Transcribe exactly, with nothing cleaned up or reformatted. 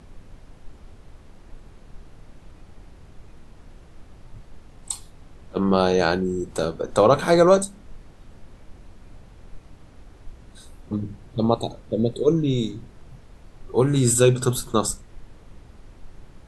اما يعني انت انت وراك حاجه دلوقتي؟ لما لما تقول لي قول لي ازاي بتبسط نفسك.